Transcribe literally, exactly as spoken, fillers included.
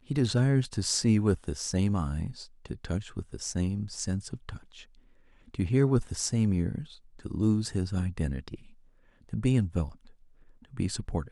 He desires to see with the same eyes, to touch with the same sense of touch, to hear with the same ears, to lose his identity, to be enveloped, to be supported.